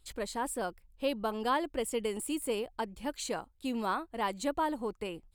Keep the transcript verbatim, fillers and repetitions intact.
प्रशासक हे बंगाल प्रेसिडेन्सीचे अध्यक्ष किंवा राज्यपाल होते.